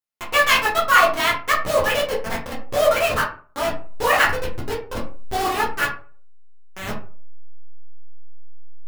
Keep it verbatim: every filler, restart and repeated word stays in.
ยังไงมันก็ไปนะถ้าปูไม่ได้หยุดอะไรปูไม่ได้ทำเออปูทำที่ปูเลือกทำ